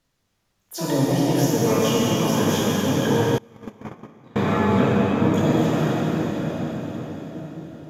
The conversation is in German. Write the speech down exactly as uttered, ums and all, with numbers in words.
Zu den wichtigsten deutschen Fluggesellschaften gehören